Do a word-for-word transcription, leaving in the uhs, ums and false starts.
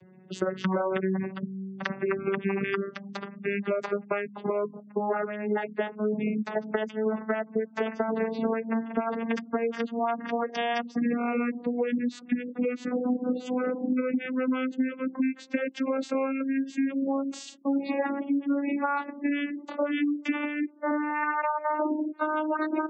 Sexuality. Because the Fight Club, whoever liked that movie, especially when Brad Pitt takes all his enjoyment out of his places, one more abs and the when his skin was over swell, and it reminds me of a Greek statue I saw in a museum once. Oh yeah, you really like it,